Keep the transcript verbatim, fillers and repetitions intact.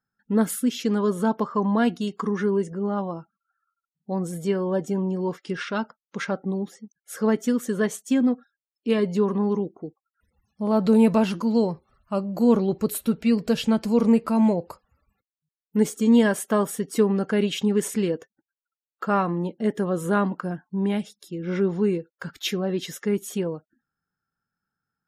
насыщенного запахом магии, кружилась голова. Он сделал один неловкий шаг, пошатнулся, схватился за стену и отдернул руку. Ладонь обожгло, а к горлу подступил тошнотворный комок. На стене остался темно-коричневый след. Камни этого замка мягкие, живые, как человеческое тело.